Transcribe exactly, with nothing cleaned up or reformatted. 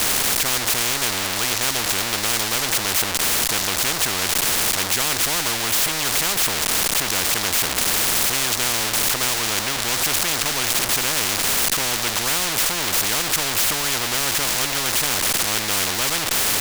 Sean Kane and Lee Hamilton, the nine eleven Commission, had looked into it, and John Farmer was senior counsel to that commission. He has now come out with a new book just being published today called The Ground Truth, The Untold Story of America Under Attack on nine eleven.